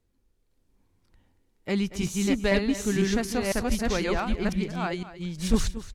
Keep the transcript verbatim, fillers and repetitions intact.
Elle était si belle que le chasseur s'apitoya et lui dit « Souffle !»